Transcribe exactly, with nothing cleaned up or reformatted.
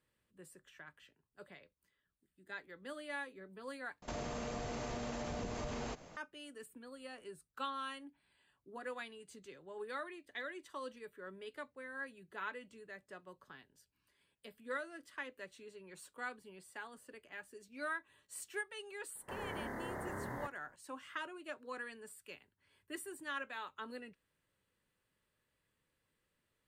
this extraction. Okay, you got your milia, your milia happy, this milia is gone. What do I need to do? Well, we already, I already told you if you're a makeup wearer, you got to do that double cleanse. If you're the type that's using your scrubs and your salicylic acids, you're stripping your skin. It needs its water. So how do we get water in the skin? This is not about, I'm going to